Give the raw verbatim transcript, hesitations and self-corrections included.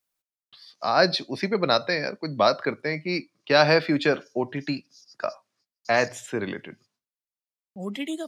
आज उसी पे बनाते हैं यार, कुछ बात करते हैं कि क्या है फ्यूचर ओटीटी का, एड्स से रिलेटेड। ओटीटी का